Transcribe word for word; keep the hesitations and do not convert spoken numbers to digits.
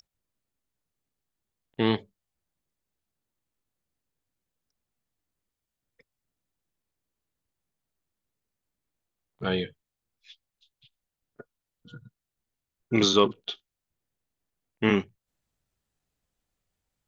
مم. ايوه، بالظبط. مم.